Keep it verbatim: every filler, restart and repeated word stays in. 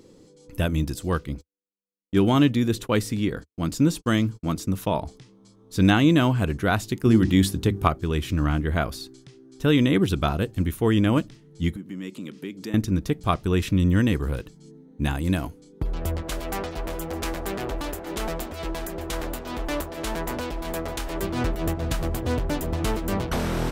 That means it's working. You'll want to do this twice a year, once in the spring, once in the fall. So now you know how to drastically reduce the tick population around your house. Tell your neighbors about it, and before you know it, you could be making a big dent in the tick population in your neighborhood. Now you know.